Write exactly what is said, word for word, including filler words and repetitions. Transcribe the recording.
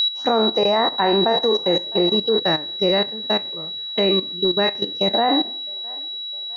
Frontea hainbat urtez geldituta geratutako zen Lubaki Gerran